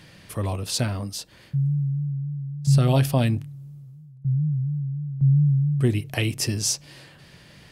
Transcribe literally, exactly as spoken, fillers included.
for a lot of sounds. So I find really eight is